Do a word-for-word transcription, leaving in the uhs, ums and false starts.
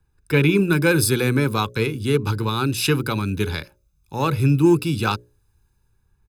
کریم نگر ضلع میں واقع یہ بھگوان شیو کا مندر ہے اور ہندؤوں کی یات